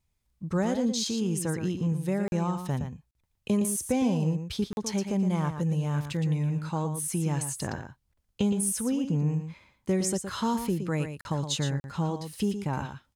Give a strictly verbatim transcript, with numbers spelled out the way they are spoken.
Bread and cheese are eaten very often. In Spain, people take a nap in the afternoon called siesta. In Sweden, there's a coffee break culture called fika.